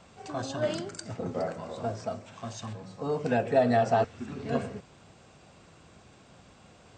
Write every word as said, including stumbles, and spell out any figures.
kosong kosong kosong oh berarti hanya satu